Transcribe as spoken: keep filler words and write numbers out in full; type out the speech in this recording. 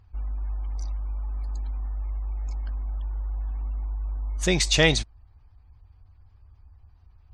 Things change